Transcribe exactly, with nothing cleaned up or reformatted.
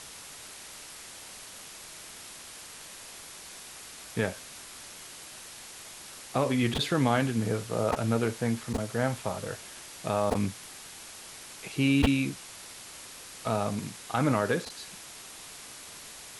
Yeah. Oh, you just reminded me of uh, another thing from my grandfather. Um, he, um, I'm an artist,